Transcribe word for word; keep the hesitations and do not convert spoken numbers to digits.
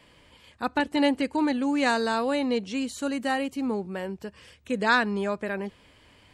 appartenente come lui alla O N G Solidarity Movement, che da anni opera nel